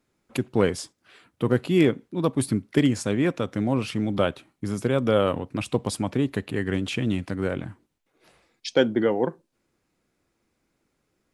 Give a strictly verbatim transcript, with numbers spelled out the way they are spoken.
Marketplace, то какие, ну, допустим, три совета ты можешь ему дать из разряда вот на что посмотреть, какие ограничения и так далее? Читать договор.